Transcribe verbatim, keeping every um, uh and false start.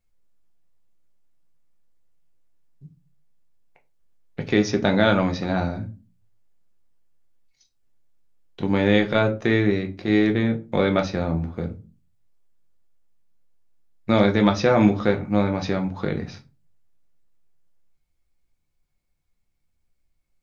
Es que dice Tangana no me sé nada. Tú me dejaste de querer o demasiada mujer. No, es demasiada mujer, no demasiadas mujeres.